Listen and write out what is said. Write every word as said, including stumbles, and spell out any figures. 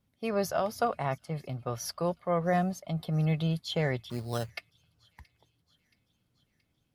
He was also active in both school programs and community charity work.